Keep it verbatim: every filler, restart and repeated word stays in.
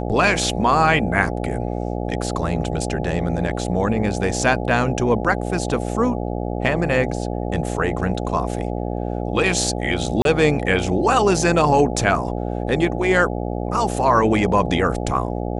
"Bless my napkin," exclaimed Mister Damon the next morning as they sat down to a breakfast of fruit, ham and eggs, and fragrant coffee. "This is living as well as in a hotel, and yet we are... how far are we above the Earth, Tom?"